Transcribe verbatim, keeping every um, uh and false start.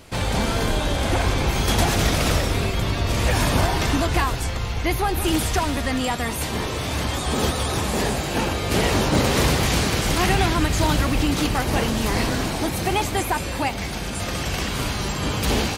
Look out! This one seems stronger than the others. I don't know how much longer we can keep our footing here. Let's finish this up quick.